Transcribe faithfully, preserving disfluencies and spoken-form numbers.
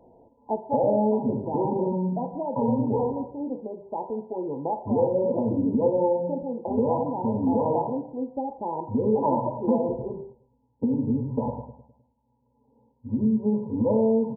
That's what oh, the problem. That's why the only food is made shopping for your left hand. Simply order online at family foods dot com and Jesus loves